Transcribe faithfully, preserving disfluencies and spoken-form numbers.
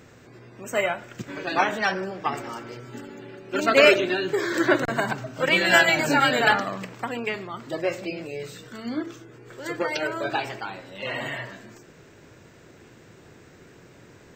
Masaya? Masaya. Parang sinabi mong pangit natin. Pero sa original. Original na yun sa kanila. Pakinggan mo. The best thing is, hmm? support tayo. Tayo sa tayo. Yeah.